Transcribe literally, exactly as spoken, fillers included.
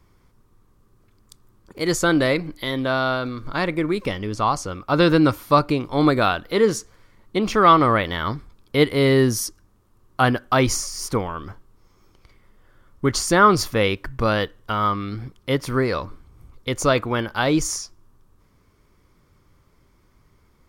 It is Sunday, and um, I had a good weekend. It was awesome. Other than the fucking, oh my god. It is, in Toronto right now, it is an ice storm. Which sounds fake, but um, it's real. It's like when ice